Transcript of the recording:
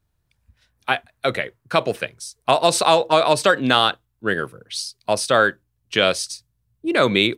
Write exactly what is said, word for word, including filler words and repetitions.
I okay, a couple things. I'll I'll I'll, I'll start not Ringerverse. I'll start just, you know me,